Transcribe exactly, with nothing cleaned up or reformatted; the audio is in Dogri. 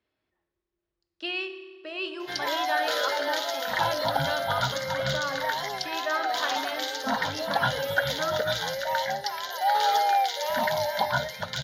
के पेयू मनी राहें अपना छोटा लोन वापस भुगतान श्रीराम फाइनेंस कंपनी का कर सकना।